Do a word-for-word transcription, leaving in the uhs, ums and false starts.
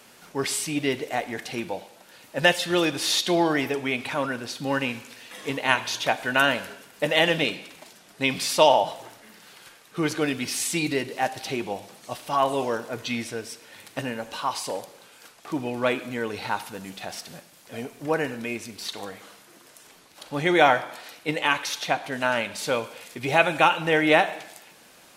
We're seated at your table. And that's really the story that we encounter this morning in Acts chapter nine. An enemy named Saul, who is going to be seated at the table, a follower of Jesus and an apostle who will write nearly half of the New Testament. I mean, what an amazing story. Well, here we are in Acts chapter nine. So if you haven't gotten there yet,